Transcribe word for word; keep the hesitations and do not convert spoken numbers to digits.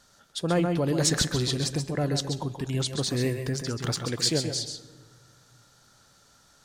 Son habituales las exposiciones temporales con contenidos procedentes de otras colecciones.